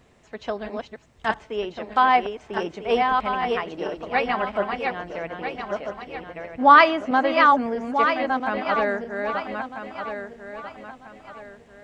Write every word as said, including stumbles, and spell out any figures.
for children up to the age of five, to the age of eight, depending on how you do it. Right now we're focusing on zero to the age of two. Why is mother use and loose different from other